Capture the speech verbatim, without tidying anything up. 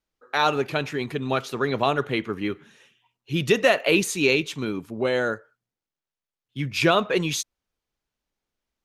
out of the country and couldn't watch the Ring of Honor pay-per-view, he did that A C H move where you jump and you